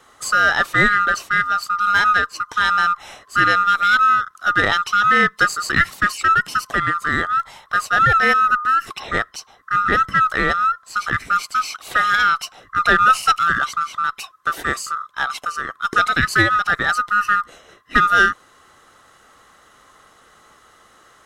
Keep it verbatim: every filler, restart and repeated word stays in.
zu erfüllen, das Feuerwehr auseinanderzukommen. Sie dann reden über ein Thema, das es echt verschiedentlich können sehen, dass wenn man einen gebucht hat und wenn man sich auch richtig verhält, und dann müsstet ihr euch nicht mit befassen, ehrlich gesehen. Ihr könntet euch sehen mit diversen Büchern, irgendwie